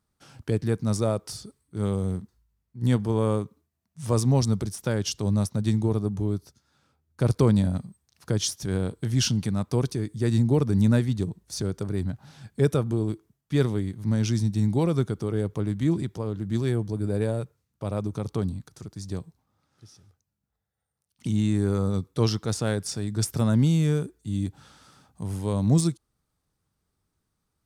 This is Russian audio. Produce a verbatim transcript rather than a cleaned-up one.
пять лет назад э, не было возможно представить, что у нас на День города будет Картония в качестве вишенки на торте. Я День города ненавидел все это время. Это был первый в моей жизни День города, который я полюбил, и полюбил я его благодаря параду Картонии, который ты сделал. Спасибо. И э, тоже касается и гастрономии, и в музыке.